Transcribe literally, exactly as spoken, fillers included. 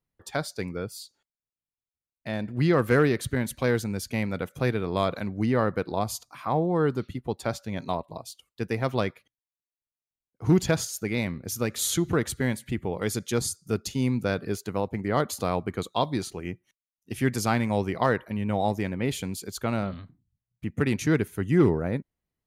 testing this. And we are very experienced players in this game that have played it a lot, and we are a bit lost. How are the people testing it not lost? Did they have like, who tests the game? Is it like super experienced people, or is it just the team that is developing the art style? Because obviously, if you're designing all the art and you know all the animations, it's gonna mm. be pretty intuitive for you, right?